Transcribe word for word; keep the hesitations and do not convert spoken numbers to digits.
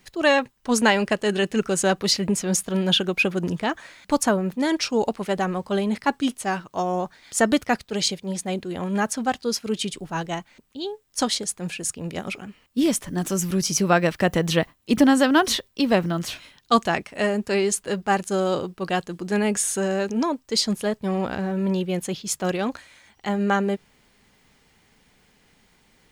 które poznają katedrę tylko za pośrednictwem strony naszego przewodnika. Po całym wnętrzu opowiadamy o kolejnych kaplicach, o zabytkach, które się w nich znajdują, na co warto zwrócić uwagę i co się z tym wszystkim wiąże. Jest na co zwrócić uwagę w katedrze. I to na zewnątrz, i wewnątrz. O tak, to jest bardzo bogaty budynek z no, tysiącletnią mniej więcej historią. Mamy